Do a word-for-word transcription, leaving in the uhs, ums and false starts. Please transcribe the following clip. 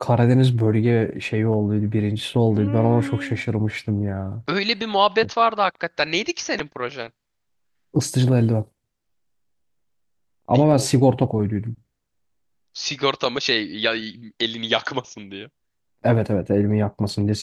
Karadeniz bölge şeyi olduydu, birincisi olduydu. Ben ona çok Hmm. şaşırmıştım ya. Öyle bir muhabbet vardı hakikaten. Neydi ki senin projen? Isıtıcılı eldiven. Ne Ama ben o? sigorta koyduydum. Sigorta mı şey ya, elini yakmasın diye. Evet evet elimi yakmasın diye